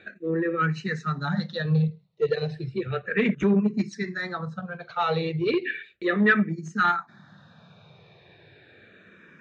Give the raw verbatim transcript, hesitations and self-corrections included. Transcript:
මූල්‍ය වර්ෂය සඳහා කියන්නේ දෙදාස් විසිහතරේ ජූනි තිස් වෙනිදාෙන් අවසන් වෙන කාලයේදී යම් යම් වීසා